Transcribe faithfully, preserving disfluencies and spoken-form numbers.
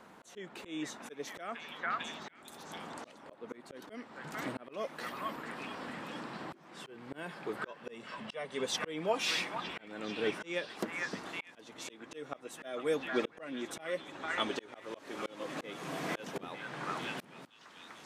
Two keys for this car. Let's pop the boot open and have a look. So in there we've got the Jaguar screen wash, and then underneath here, as you can see, we do have the spare wheel with a brand new tyre, and we do have the locking wheel nut key as well.